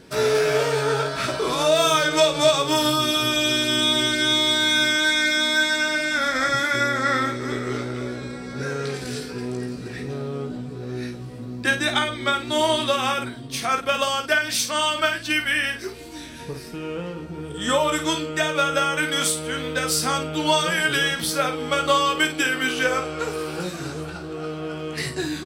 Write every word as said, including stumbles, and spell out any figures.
Vay babamın. Dedi emme ne olar Kerbela'den Şam'a gibi yorgun develerin üstünde sen dua edip sen ben amin demeyeceğim.